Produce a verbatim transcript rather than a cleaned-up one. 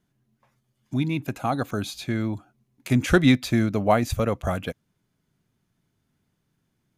we need photographers to contribute to the Wise Photo Project.